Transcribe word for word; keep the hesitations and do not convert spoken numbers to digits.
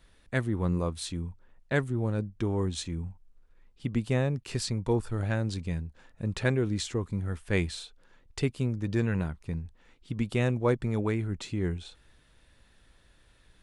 Everyone loves you. Everyone adores you. He began kissing both her hands again and tenderly stroking her face. Taking the dinner napkin, he began wiping away her tears.